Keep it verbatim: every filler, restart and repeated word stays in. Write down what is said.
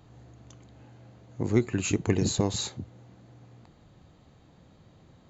выключи пылесос